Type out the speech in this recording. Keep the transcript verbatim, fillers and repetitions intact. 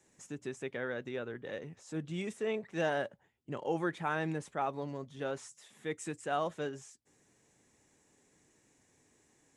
statistic I read the other day. So do you think that, you know, over time, this problem will just fix itself as